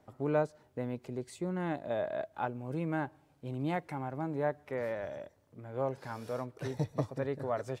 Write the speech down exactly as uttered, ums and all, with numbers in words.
مقبول است در کلکسیون الماری ما این یک کمربند یک مدال کم دارم که به خاطر یک ورزش